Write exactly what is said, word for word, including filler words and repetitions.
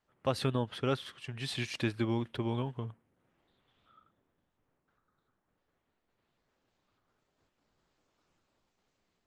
passionnant. Parce que là, ce que tu me dis, c'est juste que tu testes des bo- toboggans, quoi.